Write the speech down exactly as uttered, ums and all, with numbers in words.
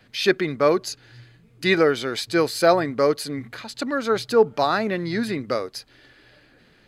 shipping boats. Dealers are still selling boats, and customers are still buying and using boats.